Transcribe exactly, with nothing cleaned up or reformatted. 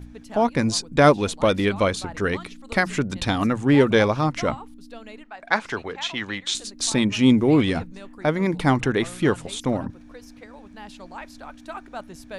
Hawkins, doubtless by the advice of Drake, captured the town of Rio de la Hacha, after which he reached Saint Jean d'Ulloa, having encountered a fearful storm.